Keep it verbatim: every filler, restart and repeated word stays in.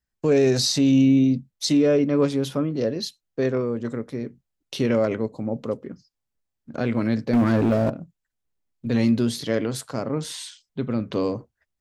Pues sí, sí hay negocios familiares, pero yo creo que quiero algo como propio, algo en el tema de la, de la industria de los carros, de pronto.